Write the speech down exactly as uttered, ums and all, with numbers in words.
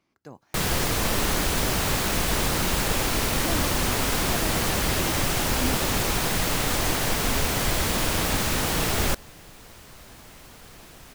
또